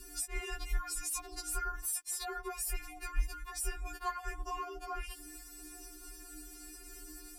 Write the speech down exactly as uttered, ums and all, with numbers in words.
Stand irresistible desserts. Start by saving ninety-three percent with garlic bottle white.